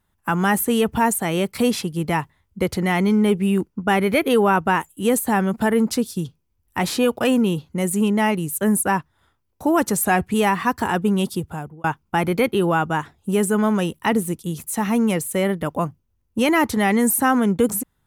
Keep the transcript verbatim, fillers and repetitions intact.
amma sai ya fasa ya kai shi gida da tunanin na biyu. Ba da daɗewa ba ya sami farin ciki, ashe ƙwai ne na zinari tsantsa. Kowace safiya haka abin yake faruwa. Ba da daɗewa ba ya zama mai arziki ta hanyar sayar da ƙwan. Yana tunanin samun duk